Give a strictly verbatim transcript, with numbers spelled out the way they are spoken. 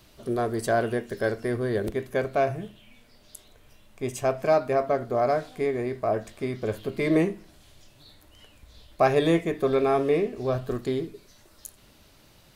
अपना विचार व्यक्त करते हुए अंकित करता है कि छात्राध्यापक द्वारा किए गई पाठ की प्रस्तुति में पहले की तुलना में वह त्रुटि